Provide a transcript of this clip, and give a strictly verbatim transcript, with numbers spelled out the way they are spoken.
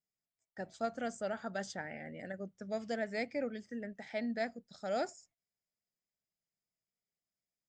كانت فترة الصراحة بشعة، يعني انا كنت بفضل اذاكر وليلة الامتحان ده كنت خلاص.